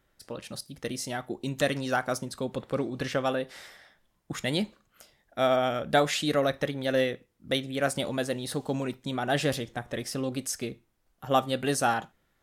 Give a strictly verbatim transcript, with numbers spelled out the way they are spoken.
společností, který si nějakou interní zákaznickou podporu udržovali, už není. Uh, další role, které měly být výrazně omezený, jsou komunitní manažeři, na kterých si logicky hlavně Blizzard